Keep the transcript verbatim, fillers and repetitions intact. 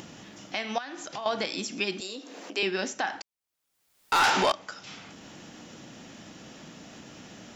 And once all that is ready, they will start artwork.